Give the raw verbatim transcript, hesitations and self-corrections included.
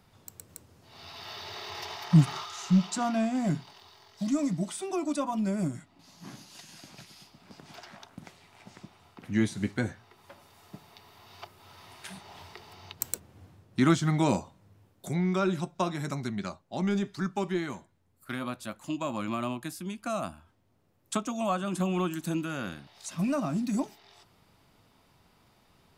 진짜네. 우리 형이 목숨 걸고 잡았네. 유에스비 빼. 이러시는 거 공갈 협박에 해당됩니다. 엄연히 불법이에요. 그래봤자 콩밥 얼마나 먹겠습니까? 저쪽은 와장창 무너질 텐데. 장난 아닌데요?